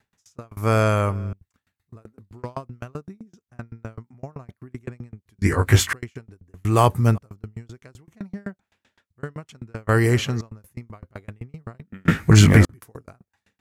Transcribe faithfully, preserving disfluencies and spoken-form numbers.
of um, like the broad melodies and uh, more like really getting into the orchestration, the development of the music, as we can hear very much in the variations on the theme by Paganini, right? Mm-hmm. Which is yeah. based before that.